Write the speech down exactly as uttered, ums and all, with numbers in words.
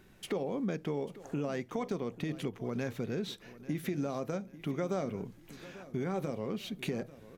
Στο με το λαϊκότερο τίτλο που ανέφερες, η φυλάδα του Γαδάρου. Γάδαρος και